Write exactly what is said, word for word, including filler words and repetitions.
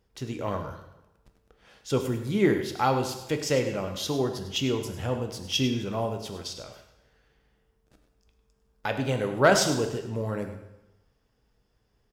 to the armor. So for years, I was fixated on swords and shields and helmets and shoes and all that sort of stuff. I began to wrestle with it more in a